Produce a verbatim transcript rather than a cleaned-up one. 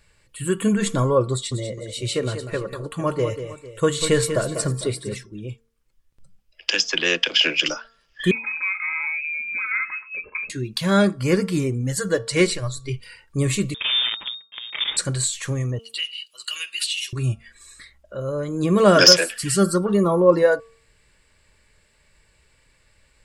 주주 튼두시 나로를 도스치네 시셰라스 페버 토토마데 토지 체스다 알 참체스데 슈기 테스트레 덕션줄라 주이 캬 게르기 메서다 대칭 아주디 냠시 스칸데스 추이메 아주 카메 빅스 슈기 어 니멀라 지사 잡불이 나로리아